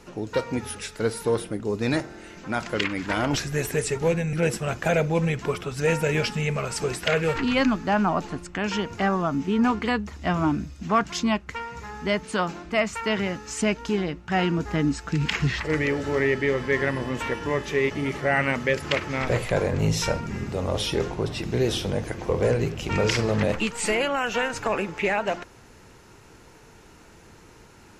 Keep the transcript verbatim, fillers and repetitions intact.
utakmicu četrdeset osme godine na Kalemegdanu. šezdeset treće godine igrali smo na Karaburnu i pošto Zvezda još nije imala svoj stadion. I jednog dana otac kaže, evo vam vinograd, evo vam voćnjak, deco, testere, sekire, pravimo tenisko igrište. Prvi ugovor je bio dve gramofonske ploče i hrana besplatna. Pekare nisam donosio kući, bili su nekako veliki, mrzilo me. I cela ženska olimpijada.